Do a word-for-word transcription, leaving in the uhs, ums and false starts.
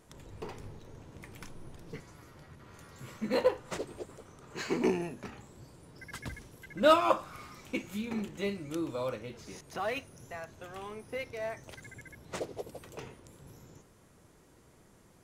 No! If you didn't move, I would have hit you. Psych! That's the wrong pickaxe.